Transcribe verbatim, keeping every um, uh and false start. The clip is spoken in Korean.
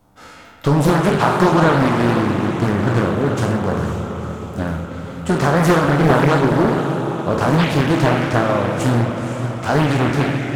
동서를 좀 바꿔보라는 얘기를 하더라고요, 전문가는. 네. 좀 다른 사람에게 양해하고, 어, 다른 길도 다, 다, 좀, 다른 길을